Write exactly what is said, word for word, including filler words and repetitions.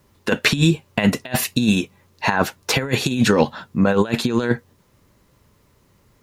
The P and Fe have tetrahedral molecular